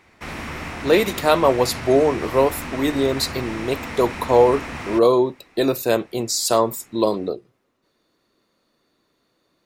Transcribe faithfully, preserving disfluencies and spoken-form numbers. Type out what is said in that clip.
Lady Khama was born Ruth Williams in Mythocourt Road, Eltham in south London.